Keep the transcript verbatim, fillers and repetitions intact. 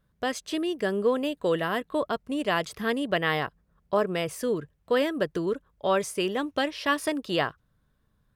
पश्चिमी गंगों ने कोलार को अपनी राजधानी बनाया और मैसूर, कोयंबटूर और सेलम पर शासन किया।